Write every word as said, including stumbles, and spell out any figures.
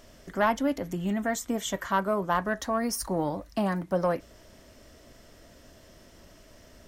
Graduate of the University of Chicago Laboratory School and Beloit.